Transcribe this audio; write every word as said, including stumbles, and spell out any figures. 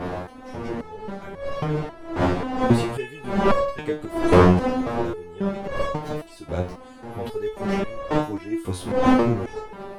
aussi prévu de rencontrer quelques fois à l'avenir des collectifs qui se battent contre des projets, projets faussement écologiques.